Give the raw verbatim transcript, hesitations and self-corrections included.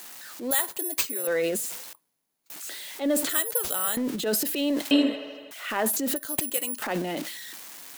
left in the Tuileries. And as time goes on, Josephine has difficulty getting pregnant,